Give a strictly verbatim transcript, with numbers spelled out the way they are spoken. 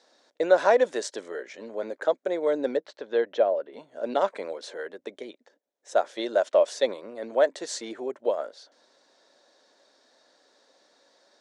In the height of this diversion, when the company were in the midst of their jollity, a knocking was heard at the gate. Safie left off singing, and went to see who it was.